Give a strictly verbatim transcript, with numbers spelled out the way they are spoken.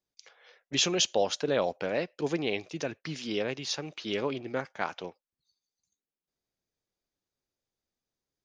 Vi sono esposte le opere provenienti dal Piviere di San Piero in Mercato.